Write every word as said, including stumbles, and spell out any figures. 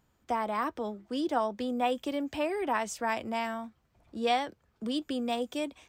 That apple, we'd all be naked in paradise right now. Yep, we'd be naked